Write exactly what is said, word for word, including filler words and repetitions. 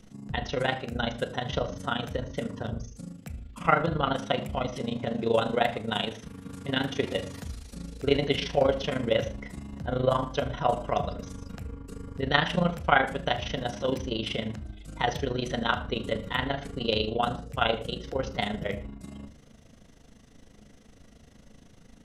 and to recognize potential signs and symptoms. Carbon monoxide poisoning can be unrecognized and untreated, leading to short-term risk and long-term health problems. The National Fire Protection Association has released an updated N F P A one five eight four standard